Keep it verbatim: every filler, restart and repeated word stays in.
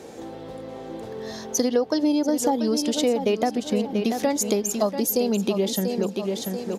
So the local variables are used to share data between different steps of the same integration flow.